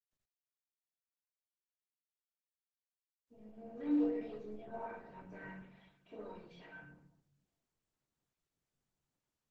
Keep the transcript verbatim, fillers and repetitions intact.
嗯，那我可以直接把它再做一下。